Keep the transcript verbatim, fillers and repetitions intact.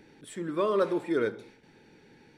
Sylvain la Dauffiolette.